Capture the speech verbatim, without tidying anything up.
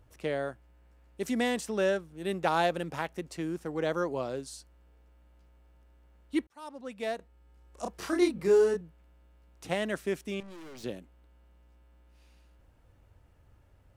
care. If you managed to live, you didn't die of an impacted tooth or whatever it was, you probably get a pretty good ten or fifteen years in.